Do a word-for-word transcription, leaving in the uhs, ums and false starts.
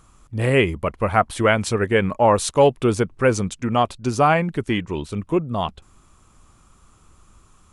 Nay, but perhaps you answer again, our sculptors at present do not design cathedrals and could not.